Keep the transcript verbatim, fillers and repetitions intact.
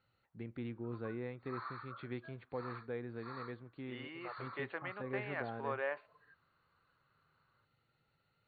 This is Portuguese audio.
bem perigoso aí, é interessante a gente ver que a gente pode ajudar eles ali, né? Mesmo que... Isso, porque também não tem ajudar, as florestas. Né?